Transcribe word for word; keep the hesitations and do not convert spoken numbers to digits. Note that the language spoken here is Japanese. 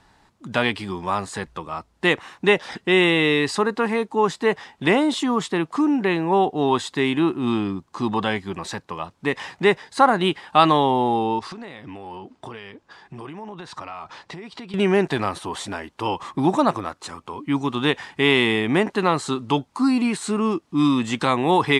打撃群ワンセットがあって、で、えー、それと並行して練習をしている訓練をしている空母打撃群のセットがあって、でさらに、あのー、船もこれ乗り物ですから定期的にメンテナンスをしないと動かなくなっちゃうということで、えー、メンテナンスドック入りする時間を並